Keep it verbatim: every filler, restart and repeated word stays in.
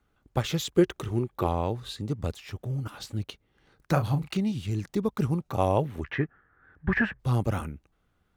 پشس پیٹھ کرہُن کاو سٕندِ بدشگوٗن آسنٕکہِ توہُم كِنہِ ییلہِ تہِ بہٕ کرہُن کاو وُچھہِ ، بہٕ چھُس بامبران ۔